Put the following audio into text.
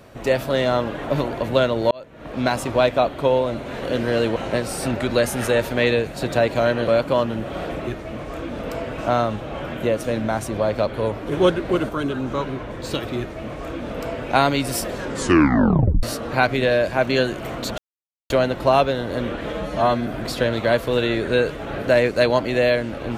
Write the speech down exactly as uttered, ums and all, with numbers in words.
Definitely, um, I've learned a lot. Massive wake-up call, and, and really there's some good lessons there for me to, to take home and work on. And um, yeah, it's been a massive wake-up call. What, what did Brendan Bolton say to you? Um, he's just, just happy to happy to join the club, and, and I'm extremely grateful that, he, that they they want me there, and, and